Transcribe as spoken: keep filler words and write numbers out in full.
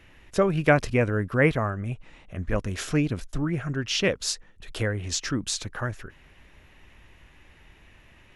So he got together a great army and built a fleet of three hundred ships to carry his troops to Carthage.